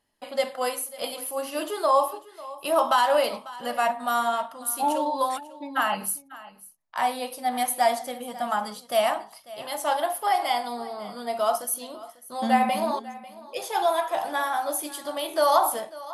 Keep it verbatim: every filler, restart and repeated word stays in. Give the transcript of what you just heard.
Depois ele fugiu de novo e roubaram ele. Levaram pra, uma, pra um sítio longe demais. Aí aqui na minha cidade teve retomada de terra. E minha sogra foi, né, num, num negócio assim, num lugar bem longe. E chegou na, na, no sítio de uma idosa.